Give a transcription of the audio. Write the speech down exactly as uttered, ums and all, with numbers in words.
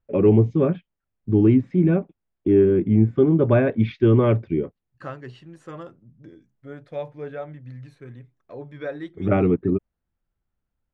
aroması var. Dolayısıyla e, insanın da bayağı iştahını artırıyor. Kanka şimdi sana e, böyle tuhaf bulacağım bir bilgi söyleyeyim. O biberli ekmeğin Ver bakalım.